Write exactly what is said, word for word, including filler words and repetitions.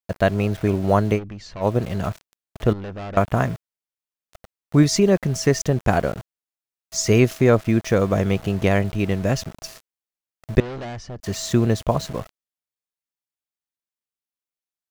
That means we'll one day be solvent enough to live out our time. We've seen a consistent pattern. Save for your future by making guaranteed investments. Build assets as soon as possible.